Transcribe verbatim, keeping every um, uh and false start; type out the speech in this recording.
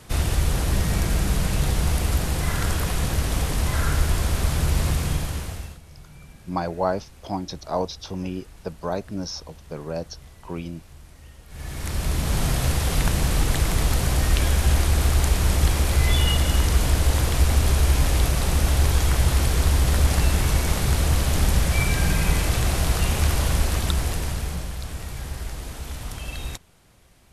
My wife pointed out to me the brightness of the red, green,